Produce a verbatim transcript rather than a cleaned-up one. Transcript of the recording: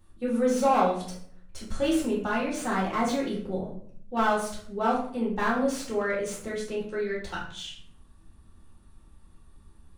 You've resolved to place me by your side as your equal, whilst wealth in boundless store is thirsting for your touch.